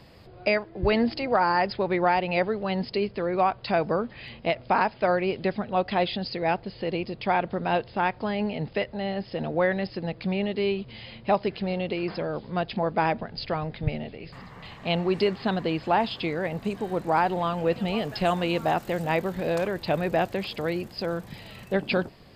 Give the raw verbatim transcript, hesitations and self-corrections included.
Wednesday rides, we'll be riding every Wednesday through October at five thirty at different locations throughout the city to try to promote cycling and fitness and awareness in the community. Healthy communities are much more vibrant, strong communities. And we did some of these last year, and people would ride along with me and tell me about their neighborhood or tell me about their streets or their church.